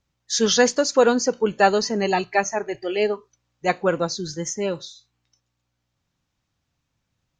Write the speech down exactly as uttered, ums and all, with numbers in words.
Sus restos fueron sepultados en el Alcázar de Toledo, de acuerdo a sus deseos.